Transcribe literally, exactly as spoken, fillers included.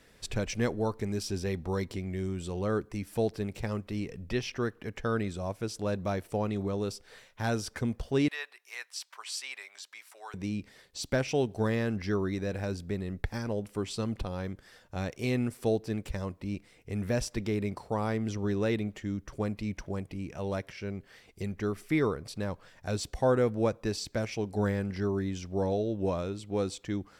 Touch Network, and this is a breaking news alert. The Fulton County District Attorney's Office, led by Fani Willis, has completed its proceedings before the special grand jury that has been impaneled for some time uh, in Fulton County, investigating crimes relating to twenty twenty election interference. Now, as part of what this special grand jury's role was, was to